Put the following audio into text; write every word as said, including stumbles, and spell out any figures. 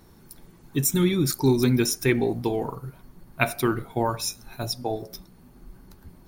It's no use closing the stable door after the horse has bolted.